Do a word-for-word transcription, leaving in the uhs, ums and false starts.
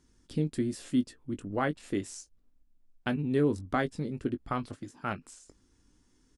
came to his feet with white face and nails biting into the palms of his hands.